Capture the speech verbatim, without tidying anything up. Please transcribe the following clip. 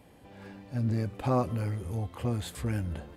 and their partner or close friend.